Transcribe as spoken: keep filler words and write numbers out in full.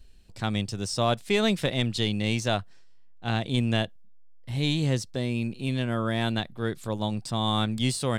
come into the side. Feeling for M G Niza uh, in that he has been in and around that group for a long time. You saw